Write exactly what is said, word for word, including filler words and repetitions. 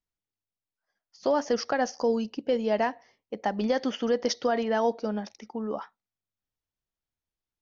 Zoaz euskarazko Wikipediara eta bilatu zure testuari dagokion artikulua.